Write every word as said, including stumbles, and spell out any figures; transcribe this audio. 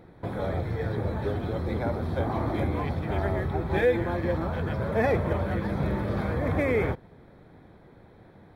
They have a century. Hey! Hey!